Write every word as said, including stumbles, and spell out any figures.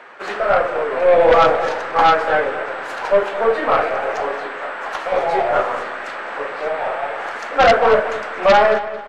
こっちからこう回してあげる。こっち回してあげる。こっちからこっちからこっち。だからこれ前